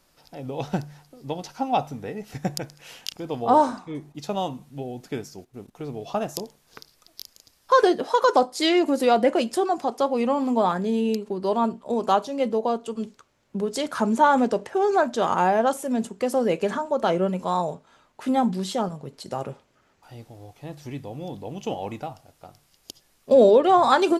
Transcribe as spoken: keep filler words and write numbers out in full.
아니 너 너무 착한 것 같은데. 그래도 뭐 아, 그 이천 원 뭐 어떻게 됐어? 그래- 그래서 뭐 화냈어? 화, 내, 화가 났지. 그래서 야, 내가 이천 원 받자고 이러는 건 아니고, 너랑, 어, 나중에 너가 좀, 뭐지? 감사함을 더 표현할 줄 알았으면 좋겠어서 얘기를 한 거다. 이러니까, 어, 그냥 무시하는 거 있지, 나를. 아이고 걔네 둘이 너무 너무 좀 어리다. 약간. 어, 어려. 아니,